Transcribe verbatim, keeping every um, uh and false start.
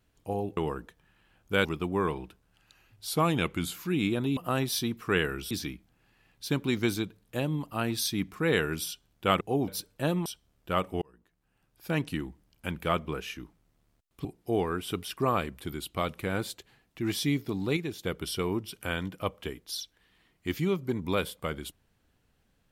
all dot org. That over the world. Sign up is free and M I C Prayers easy. Simply visit M I C prayers dot org. Thank you, and God bless you. Or subscribe to this podcast to receive the latest episodes and updates. If you have been blessed by this